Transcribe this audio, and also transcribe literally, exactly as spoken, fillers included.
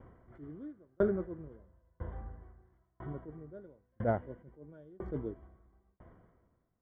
И вы дали накладную вам. Накладную дали вам? Да. У вас накладная есть с собой?